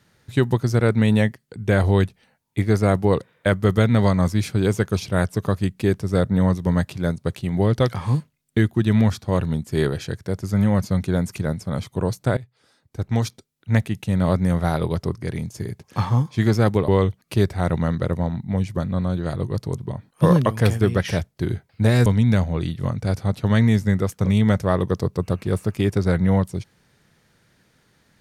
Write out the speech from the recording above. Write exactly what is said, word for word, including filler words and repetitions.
jobbak az eredmények, de hogy igazából ebbe benne van az is, hogy ezek a srácok, akik kétezer-nyolcban meg kilencben kim voltak, aha. ők ugye most harminc évesek, tehát ez a nyolcvankilenc-kilencvenes korosztály, tehát most neki kéne adni a válogatott gerincét. Aha. És igazából két-három ember van most benne a nagy válogatottban. A, a kezdőbe kettő. De ez mindenhol így van. Tehát ha megnéznéd azt a német válogatottat, aki azt a kétezer-nyolcas